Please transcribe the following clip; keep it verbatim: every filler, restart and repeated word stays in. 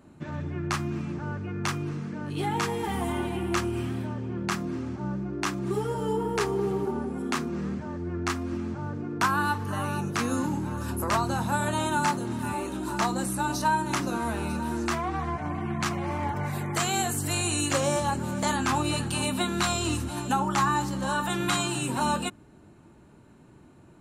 Sunshine in the rain. This feeling that I know you're giving me, no lies, you're loving me, hugging.